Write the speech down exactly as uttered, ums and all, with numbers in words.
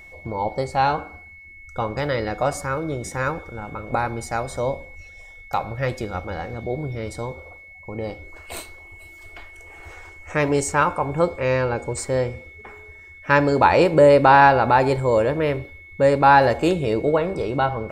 một tới sáu. Còn cái này là có sáu nhân sáu là bằng ba mươi sáu số. Cộng hai trường hợp này lại là bốn mươi hai số. Câu D. hai mươi sáu công thức A là câu C. hai mươi bảy B ba là ba dây thừa đó mấy em. B ba là ký hiệu của quán chỉ ba phần